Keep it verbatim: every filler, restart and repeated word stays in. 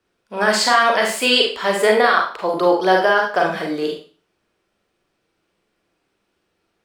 ꯉꯁꯥꯡ ꯑꯁꯤ ꯐꯖꯅ ꯐꯧꯗꯣꯛꯂꯒ ꯀꯪꯍꯜꯂꯤ꯫